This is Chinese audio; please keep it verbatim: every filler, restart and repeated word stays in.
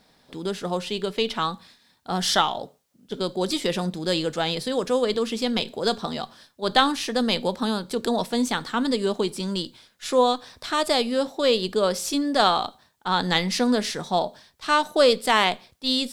读的时候是一个非常呃少这个国际学生读的一个专业，所以我周围都是一些美国的朋友。我当时的美国朋友就跟我分享他们的约会经历，说他在约会一个新的啊、呃、男生的时候，他会在第一